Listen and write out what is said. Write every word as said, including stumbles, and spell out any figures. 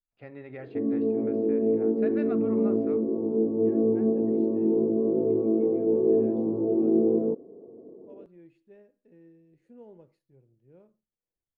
kendini gerçekleştirmesi falan. Sende de durum nasıl? Yani bende de işte bir gün geliyor mesela şimdi sınav hazırlanan. Baba diyor işte e, şunu olmak istiyorum diyor.